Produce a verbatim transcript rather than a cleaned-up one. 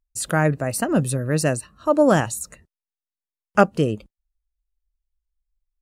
described by some observers as Hubble-esque. Update.